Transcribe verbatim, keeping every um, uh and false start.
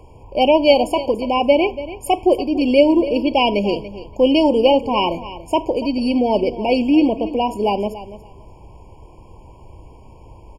e rogere sappo ɗiɗaɓere sappo e ɗiɗi lewru e hitande he ko lewru weltare sappo e ɗiɗi yimoɓe ɓay limo to place de la nation